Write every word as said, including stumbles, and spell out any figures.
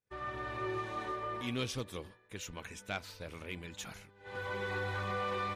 Y no es otro que Su Majestad el Rey Melchor.